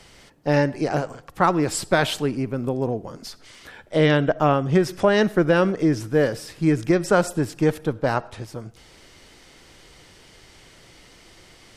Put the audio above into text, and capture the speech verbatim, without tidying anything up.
and yeah, probably especially even the little ones. And um, his plan for them is this. He is, gives us this gift of baptism.